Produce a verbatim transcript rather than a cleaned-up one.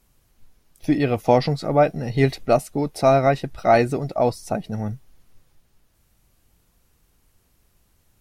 Für ihre Forschungsarbeiten erhielt Blasko zahlreiche Preise und Auszeichnungen.